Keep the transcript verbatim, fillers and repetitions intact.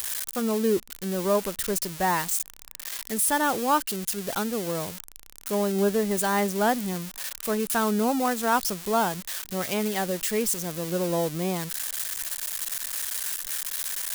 from the loop in the rope of twisted bast, and set out walking through the underworld, going whither his eyes led him, for he found no more drops of blood, nor any other traces of the little old man.